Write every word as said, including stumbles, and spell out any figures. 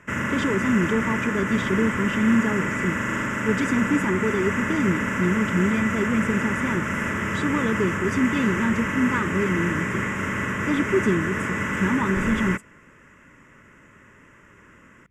这是我向宇宙发出的第十六封声音交友信。我之前分享过的一部电影《引入尘烟》在院线下线了，是为了给国庆电影让出空档，我也能理解。但是不仅如此，全网的线上